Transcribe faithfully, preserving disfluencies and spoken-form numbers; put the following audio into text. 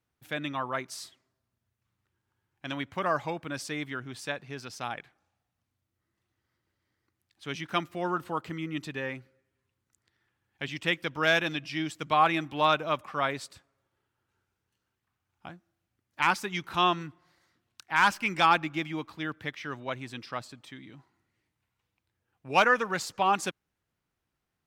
defending our rights. And then we put our hope in a Savior who set his aside. So as you come forward for communion today, as you take the bread and the juice, the body and blood of Christ, I ask that you come asking God to give you a clear picture of what he's entrusted to you. What are the responsibilities